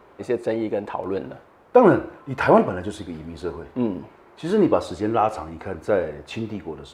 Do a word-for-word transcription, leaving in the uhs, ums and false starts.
一些争议跟讨论了。当然，你台湾本来就是一个移民社会，嗯，其实你把时间拉长，你看在清帝国的时